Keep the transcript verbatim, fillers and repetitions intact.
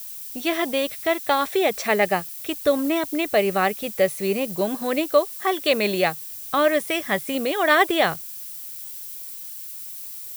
यह देखकर काफ़ी अच्छा लगा कि तुमने अपने परिवार की तस्वीरें गुम होने को हल्के में लिया और उसे हँसी में उड़ा दिया।